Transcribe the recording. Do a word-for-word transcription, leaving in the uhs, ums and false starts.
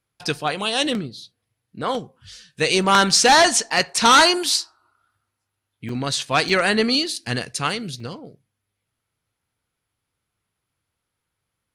to fight my enemies. No. The Imam says at times you must fight your enemies, and at times no.